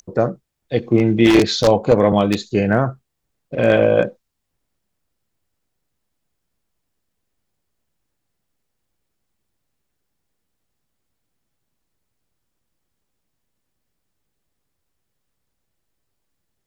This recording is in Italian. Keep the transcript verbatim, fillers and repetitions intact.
e quindi so che avrò mal di schiena. Eh,